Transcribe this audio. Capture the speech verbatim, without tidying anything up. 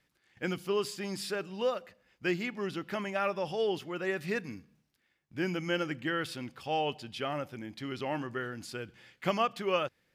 And the Philistines said, "Look, the Hebrews are coming out of the holes where they have hidden." Then the men of the garrison called to Jonathan and to his armor bearer and said, "Come up to us."